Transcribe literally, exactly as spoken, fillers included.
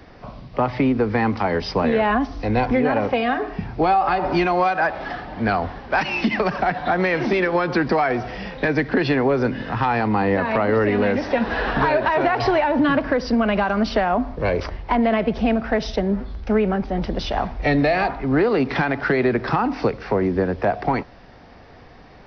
Buffy the Vampire Slayer. Yes. And that, You're you not a, a fan? Well, I, you know what? I, no. I may have seen it once or twice. As a Christian, it wasn't high on my uh, priority I list. I, I, I was actually, I was not a Christian when I got on the show. Right. And then I became a Christian three months into the show. And that really kind of created a conflict for you then at that point.